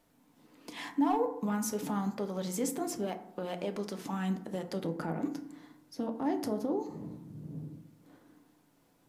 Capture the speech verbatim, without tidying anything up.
Now, once we found total resistance, we were able to find the total current. So I total